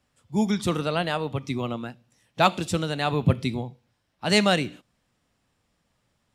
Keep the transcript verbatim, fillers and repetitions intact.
Google சொல்கிறதெல்லாம் ஞாபகப்படுத்திக்குவோம், நம்ம doctor சொன்னதை ஞாபகப்படுத்திக்குவோம். அதே மாதிரி